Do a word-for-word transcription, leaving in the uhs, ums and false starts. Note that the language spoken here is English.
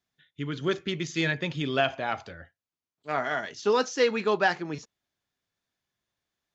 He was with B B C, and I think he left after. All right, all right. So let's say we go back and we